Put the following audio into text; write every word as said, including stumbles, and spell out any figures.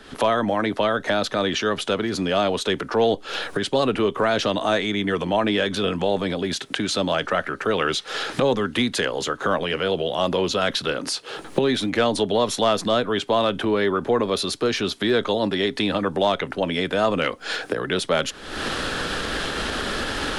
Fire, Marnie Fire, Cass County Sheriff's deputies and the Iowa State Patrol responded to a crash on I eighty near the Marnie exit involving at least two semi-tractor trailers. No other details are currently available on those accidents. Police in Council Bluffs last night responded to a report of a suspicious vehicle on the eighteen hundred block of twenty-eighth Avenue. They were dispatched